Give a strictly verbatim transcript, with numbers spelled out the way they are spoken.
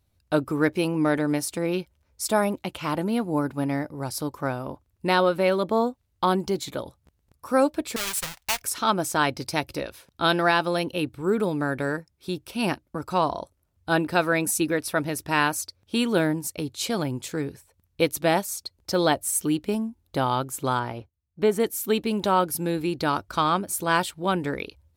a gripping murder mystery starring Academy Award winner Russell Crowe. Now available on digital. Crowe portrays an ex-homicide detective, unraveling a brutal murder he can't recall. Uncovering secrets from his past, he learns a chilling truth. It's best to let sleeping dogs lie. Visit sleeping dogs movie dot com slash Wondery